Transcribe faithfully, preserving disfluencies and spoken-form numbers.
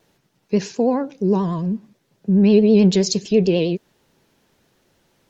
Before long, maybe in just a few days,